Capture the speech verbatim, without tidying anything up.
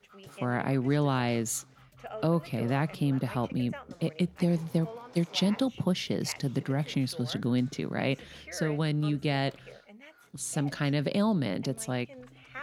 where I realize, okay, that came to help me. It, it, they're, they're, they're gentle pushes to the direction you're supposed to go into, right? So when you get some kind of ailment, it's like,